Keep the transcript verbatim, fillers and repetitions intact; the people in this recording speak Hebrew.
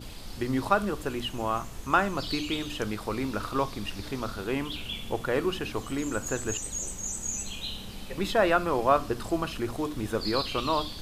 במיוחד נרצה לשמוע מהם הטיפים שהם יכולים לחלוק עם שליחים אחרים או כאלו ששוקלים לצאת לשליחות. כמי שהיה מעורב בתחום השליחות מזוויות שונות,